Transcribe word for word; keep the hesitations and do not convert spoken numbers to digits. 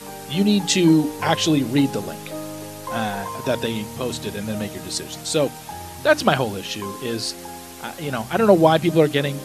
you need to actually read the link uh, that they posted and then make your decision. So that's my whole issue is, uh, you know, I don't know why people are getting